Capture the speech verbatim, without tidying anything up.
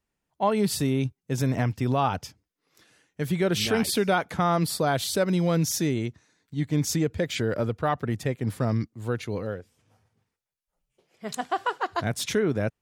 all you see is an empty lot. If you go to nice. shrinkster.com slash 71C, you can see a picture of the property taken from Virtual Earth. That's true. That